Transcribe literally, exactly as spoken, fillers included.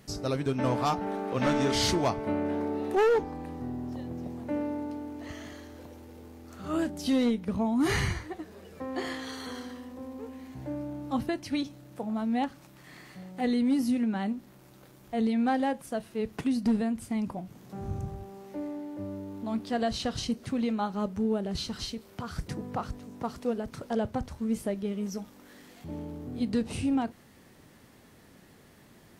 Dans la vie de Nora, au nom de Yeshua. Ouh. Oh, Dieu est grand. En fait, oui, pour ma mère, elle est musulmane. Elle est malade, ça fait plus de vingt-cinq ans. Donc elle a cherché tous les marabouts, elle a cherché partout, partout, partout. Elle n'a pas trouvé sa guérison. Et depuis ma...